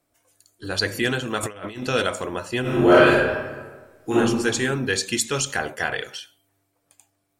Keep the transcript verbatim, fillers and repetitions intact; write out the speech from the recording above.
La sección es un afloramiento de la Formación Weber, una sucesión de esquistos calcáreos.